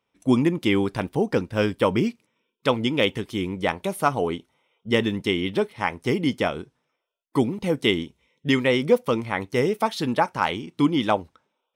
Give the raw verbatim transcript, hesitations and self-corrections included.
quận Ninh Kiều, thành phố Cần Thơ cho biết, trong những ngày thực hiện giãn cách xã hội, gia đình chị rất hạn chế đi chợ. Cũng theo chị, điều này góp phần hạn chế phát sinh rác thải, túi ni lông.